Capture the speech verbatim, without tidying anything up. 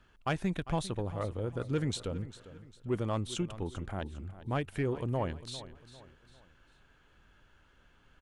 I think it possible, however, that Livingstone, with an unsuitable companion, might feel annoyance.